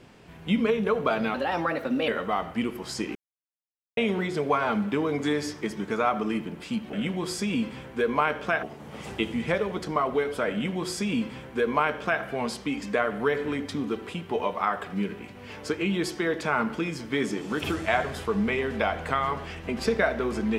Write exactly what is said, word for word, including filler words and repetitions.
You may know by now that I am running for mayor of our beautiful city. The main reason why I'm doing this is because I believe in people. You will see that my platform, if you head over to my website, you will see that my platform speaks directly to the people of our community. So in your spare time, please visit richard adams for mayor dot com and check out those initiatives.